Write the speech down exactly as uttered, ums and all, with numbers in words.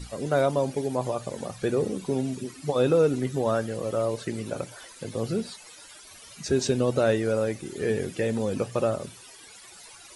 una gama un poco más baja nomás, pero con un modelo del mismo año, ¿verdad? O similar. Entonces, se, se nota ahí, ¿verdad? Que, eh, que hay modelos para,